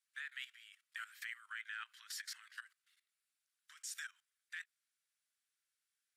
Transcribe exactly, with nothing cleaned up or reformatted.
That may be. They're the favorite right now, plus six hundred. But still, that